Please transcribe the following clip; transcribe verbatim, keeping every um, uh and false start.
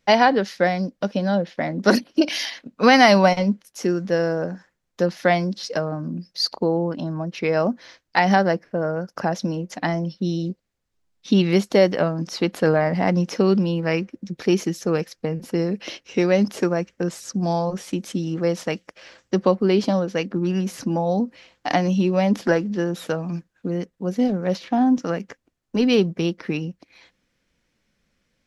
I had a friend, okay, not a friend, but when I went to the the French um school in Montreal, I had like a classmate and he he visited um Switzerland and he told me like the place is so expensive. He went to like a small city where it's like the population was like really small and he went to like this um re- was it a restaurant or like maybe a bakery